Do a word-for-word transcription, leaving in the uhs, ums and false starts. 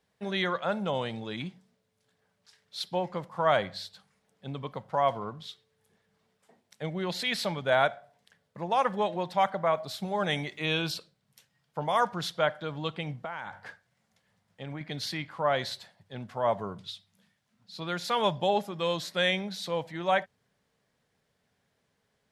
or unknowingly spoke of Christ in the book of Proverbs. And we'll see some of that. But a lot of what we'll talk about this morning is, from our perspective, looking back. And we can see Christ in Proverbs. So there's some of both of those things. So if you like